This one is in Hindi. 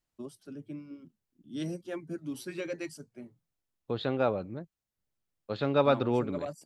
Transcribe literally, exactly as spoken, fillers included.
दोस्त, लेकिन ये है कि हम फिर दूसरी जगह देख सकते हैं। होशंगाबाद में, हाँ, होशंगाबाद रोड में। होशंगाबाद।